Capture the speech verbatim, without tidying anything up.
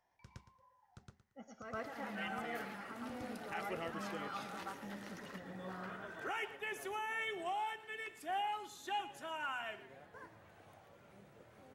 Es folgte eine neue Atwood Harbor Stage. Right this way, one minute till showtime!